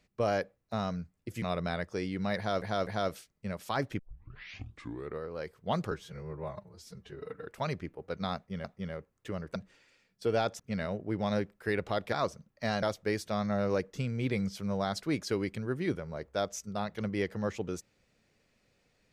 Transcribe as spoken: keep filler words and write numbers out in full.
But um, if you automatically, you might have, have, have, you know, five people listen to it, or like one person who would want to listen to it, or twenty people, but not, you know, you know, two hundred. So that's, you know, we want to create a podcast, and that's based on our like team meetings from the last week, so we can review them. Like, that's not going to be a commercial business.